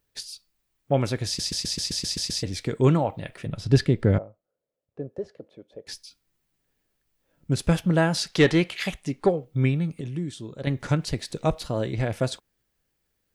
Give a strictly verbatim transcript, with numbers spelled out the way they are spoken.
hvor man så kan sige, at de skal underordne jer kvinder, så det skal I gøre. Den deskriptive tekst. Men spørgsmålet er, så giver det ikke rigtig god mening i lyset af den kontekst, det optræder i her i første